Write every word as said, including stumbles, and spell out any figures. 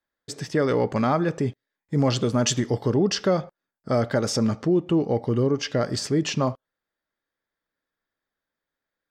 ste htjeli ovo ponavljati i možete označiti oko ručka, kada sam na putu, oko doručka i slično.